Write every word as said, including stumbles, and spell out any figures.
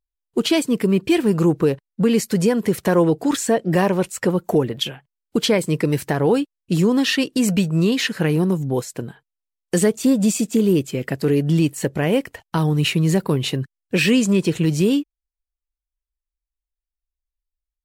Участниками первой группы были студенты второго курса Гарвардского колледжа, участниками второй — юноши из беднейших районов Бостона. За те десятилетия, которые длится проект, а он еще не закончен, жизнь этих людей